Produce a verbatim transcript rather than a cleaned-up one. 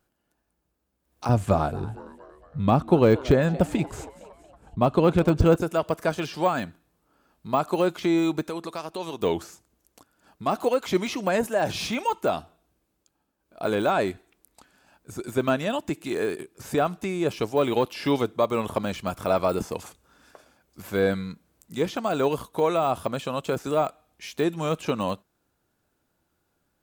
אבל, מה קורה כשאין את הפיקס? מה קורה כשאתם צריכים לצאת להרפתקה של שבועיים? מה קורה כשהיא בטעות לוקחת אוברדוס? מה קורה כשמישהו מעז להאשים אותה? על אליי. זה, זה מעניין אותי, כי סיימתי השבוע לראות שוב את בבלון חמש מההתחלה ועד הסוף. ויש שם לאורך כל החמש שנות של הסדרה, שתי דמויות שונות,